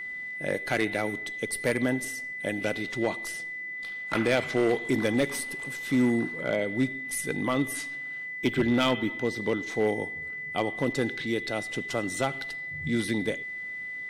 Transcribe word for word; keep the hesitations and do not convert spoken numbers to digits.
uh, carried out experiments and that it works. And therefore, in the next few uh, weeks and months, it will now be possible for our content creators to transact using the